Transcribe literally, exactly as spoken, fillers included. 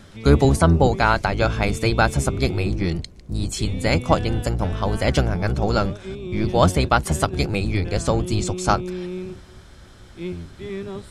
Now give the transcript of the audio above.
據報新報價大約係四百七十億美元，而前者確認正同後者進行緊討論。如果四百七十億美元嘅數字屬實，